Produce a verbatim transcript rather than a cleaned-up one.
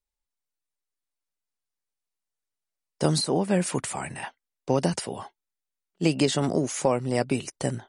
De sover fortfarande, båda två. Ligger som oformliga bylten